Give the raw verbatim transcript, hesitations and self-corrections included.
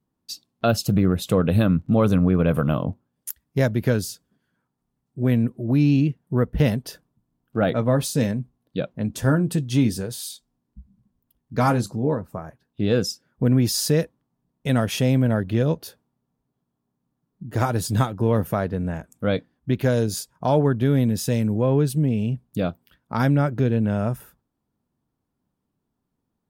us to be restored to him more than we would ever know. Yeah, because when we repent right. of our sin yep. and turn to Jesus, God is glorified. He is. When we sit in our shame and our guilt, God is not glorified in that. Right. Because all we're doing is saying, woe is me. Yeah. I'm not good enough.